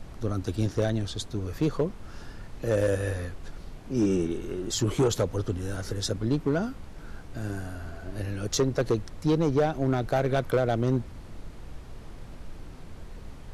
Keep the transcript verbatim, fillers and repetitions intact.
Durante quince años estuve fijo eh, y surgió esta oportunidad de hacer esa película eh, en el ochenta, que tiene ya una carga claramente